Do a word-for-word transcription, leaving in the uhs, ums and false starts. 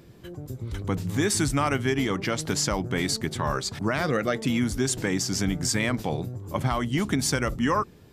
But this is not a video just to sell bass guitars. Rather, I'd like to use this bass as an example of how you can set up your